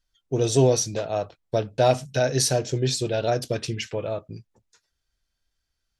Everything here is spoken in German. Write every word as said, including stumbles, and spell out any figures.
oder sowas in der Art. Weil da, da ist halt für mich so der Reiz bei Teamsportarten.